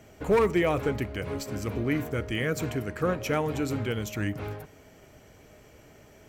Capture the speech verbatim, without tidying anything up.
The core of The Authentic Dentist is a belief that the answer to the current challenges in dentistry